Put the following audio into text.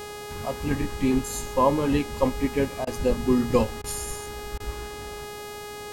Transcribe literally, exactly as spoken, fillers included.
athletic teams formerly competed as the Bulldogs.